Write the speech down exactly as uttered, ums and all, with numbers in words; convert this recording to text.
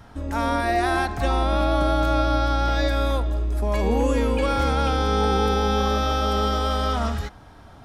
I adore you for who you are.